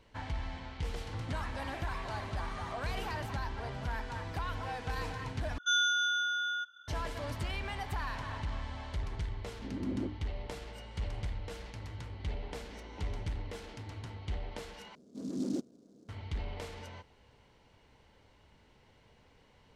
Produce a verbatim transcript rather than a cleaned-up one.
Not gonna crack like that. Already had a spat with crack. Can't go back. Put my charge force demon attack.